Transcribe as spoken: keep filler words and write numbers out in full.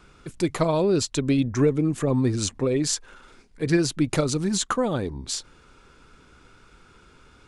If the Carl is to be driven from his place, it is because of his crimes.